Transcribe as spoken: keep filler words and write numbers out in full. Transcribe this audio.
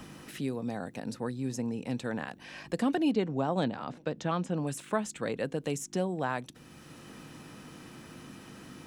Few Americans were using the internet. The company did well enough, but Johnson was frustrated that they still lagged